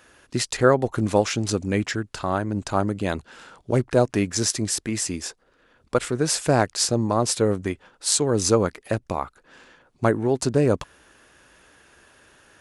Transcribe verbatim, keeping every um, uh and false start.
These terrible convulsions of nature, time and time again, wiped out the existing species. But for this fact, some monster of the Saurozoic epoch might rule today up